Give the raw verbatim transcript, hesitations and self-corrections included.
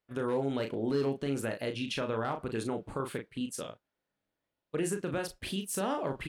their own like little things that edge each other out, but there's no perfect pizza. But is it the best pizza or